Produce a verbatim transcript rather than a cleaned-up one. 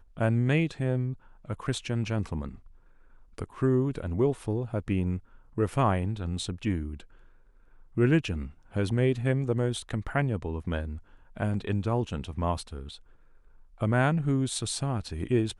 and made him a Christian gentleman. The crude and wilful have been refined and subdued. Religion has made him the most companionable of men and indulgent of masters, a man whose society is